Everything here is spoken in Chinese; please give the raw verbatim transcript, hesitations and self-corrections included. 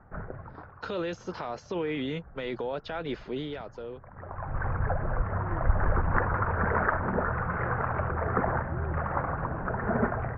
克雷斯塔是位于美国加利福尼亚州